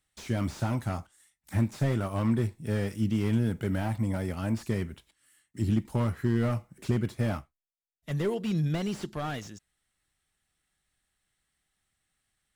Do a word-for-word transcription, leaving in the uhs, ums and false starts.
Shyam Sankar, han taler om det øh, i de indledende bemærkninger i regnskabet. Vi kan lige prøve at høre klippet her. And there will be many surprises.